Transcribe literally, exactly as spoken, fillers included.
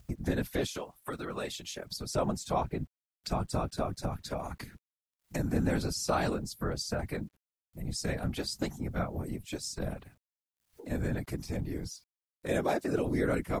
beneficial for the relationship. So someone's talking, talk, talk, talk, talk, talk. And then there's a silence for a second. And you say, I'm just thinking about what you've just said. And then it continues. And it might be a little weird, uncomfortable.